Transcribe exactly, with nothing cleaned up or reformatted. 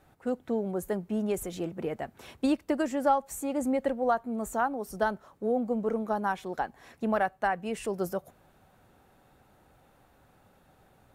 көк туымыздың бейнесі желбіреді. Биіктігі жүз алпыс сегіз метр болатын нысан осыдан он күн бұрын ғана ашылған. Ғимаратта бес жұлдызды